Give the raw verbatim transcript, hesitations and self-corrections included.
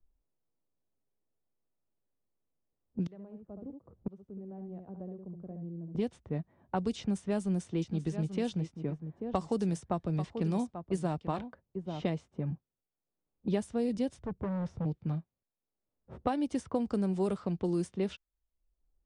Для моих подруг воспоминания о далеком карамельном детстве обычно связаны с летней безмятежностью, походами с папами в кино и зоопарк, счастьем. Я свое детство помню смутно. В памяти скомканным ворохом полуистлевших